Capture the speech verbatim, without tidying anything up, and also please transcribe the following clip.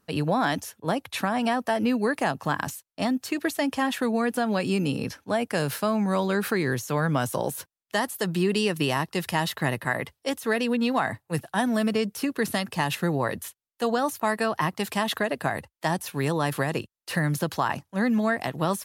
what you want, like trying out that new workout class, and two percent cash rewards on what you need, like a foam roller for your sore muscles. That's the beauty of the Active Cash credit card. It's ready when you are, with unlimited two percent cash rewards. The Wells Fargo Active Cash credit card. That's real life ready. Terms apply. Learn more at wells